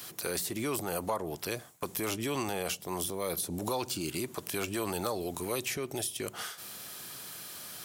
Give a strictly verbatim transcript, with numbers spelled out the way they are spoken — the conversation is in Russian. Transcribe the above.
серьезные обороты, подтвержденные, что называется, бухгалтерией, подтвержденные налоговой отчетностью.